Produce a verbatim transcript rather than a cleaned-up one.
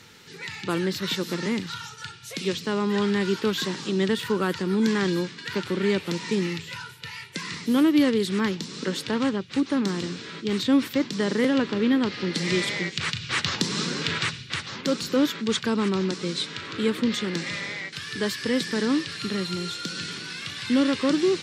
Val més això que res. Jo estava molt neguitosa i m'he desfogat amb un nano que corria pel Pinus. No l'havia vist mai, però estava de puta mare i ens hem fet darrere la cabina del punxadiscos. Tots dos buscàvem el mateix i ha funcionat. Després, però, res més. No recordo